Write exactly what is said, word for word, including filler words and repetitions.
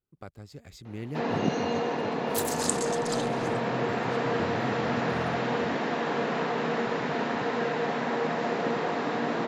پتہٕ زِ اسہِ میلیٛاہ